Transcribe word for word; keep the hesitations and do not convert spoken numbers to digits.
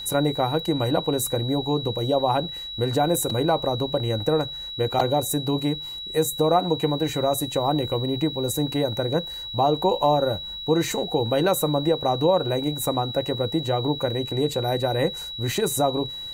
मिश्रा ने कहा कि महिला पुलिसकर्मियों को दोपहिया वाहन मिल जाने से महिला अपराधों पर नियंत्रण में कारगर सिद्ध होगी। इस दौरान मुख्यमंत्री शिवराज सिंह चौहान ने कम्युनिटी पुलिसिंग के अंतर्गत बालकों और पुरुषों को महिला संबंधी अपराधों और लैंगिक समानता के प्रति जागरूक करने के लिए चलाए जा रहे विशेष जागरूक